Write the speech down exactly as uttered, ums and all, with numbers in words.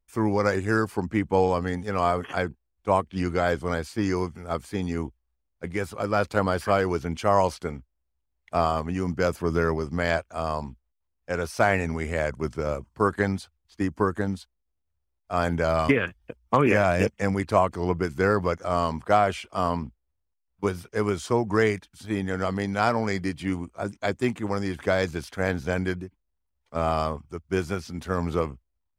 through what I hear from people, I mean, you know, I, I talk to you guys when I see you. I've seen you, I guess last time I saw you was in Charleston. Um, you and Beth were there with Matt um, at a signing we had with uh, Perkins, Steve Perkins. And uh, yeah, oh yeah, yeah, and we talked a little bit there. But um, gosh, um, was it was so great seeing you. I mean, not only did you, I, I think you're one of these guys that's transcended uh, the business in terms of